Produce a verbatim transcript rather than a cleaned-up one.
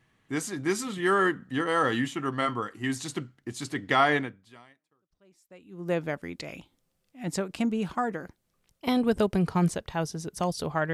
This is this is your your era. You should remember it. He was just a it's just a guy in a giant place that you live every day. And so it can be harder. And with open concept houses, it's also harder